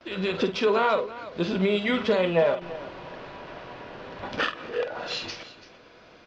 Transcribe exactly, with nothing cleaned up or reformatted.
To, to chill out. This is me and you time now. Yeah, she's